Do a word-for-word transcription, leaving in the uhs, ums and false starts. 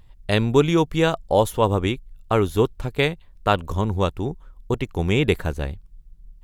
এম্বলিঅপিয়া অস্বাভাৱিক, আৰু য'ত থাকে তাত ঘন হোৱাটো অতি কমেই দেখা যায়।